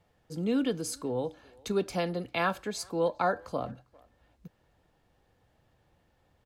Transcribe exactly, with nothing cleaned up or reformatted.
new to the school to attend an after-school art club.